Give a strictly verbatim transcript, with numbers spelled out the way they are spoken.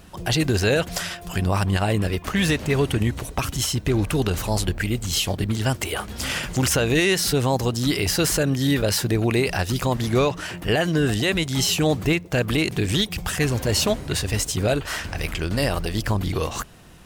À G deux R, Bruno Armirail n'avait plus été retenu pour participer au Tour de France depuis l'édition deux mille vingt et un. Vous le savez, ce vendredi et ce samedi va se dérouler à Vic-en-Bigorre la neuvième édition des Tablés de Vic. Présentation de ce festival avec le maire de Vic-en-Bigorre.